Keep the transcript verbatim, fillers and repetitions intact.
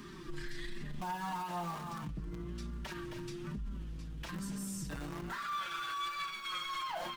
Wow. This is so